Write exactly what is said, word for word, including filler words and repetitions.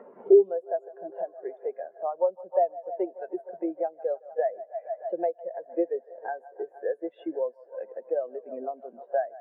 almost as a contemporary figure. So I wanted them to think that this could be a young girl today, to make it as vivid as, as if she was a, a girl living in London today.